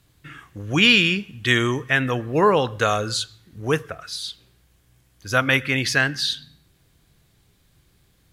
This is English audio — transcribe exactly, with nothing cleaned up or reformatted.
we do and the world does with us. Does that make any sense?